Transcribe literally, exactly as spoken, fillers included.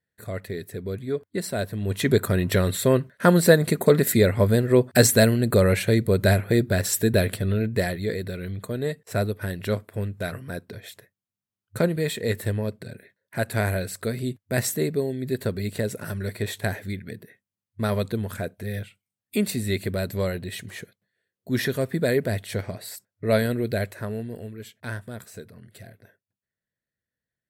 کارت اعتباری و یه ساعت مچی به کانی جانسون، همون زنی که کل فیرهاون رو از درون گاراژهایی با درهای بسته در کنار دریا اداره میکنه، صد و پنجاه پوند درآمد داشته. کانی بهش اعتماد داره. حتی هر از گاهی بسته‌ای به اون میده تا به یکی از املاکش تحویل بده. مواد مخدر، این چیزیه که بعد واردش میشد. گوشی قاپی برای بچه هاست. رایان رو در تمام عمرش احمق صدا میکردن.